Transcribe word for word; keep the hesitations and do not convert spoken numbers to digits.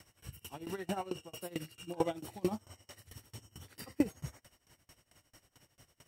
Are you ready to have us, but say more around the corner? Okay.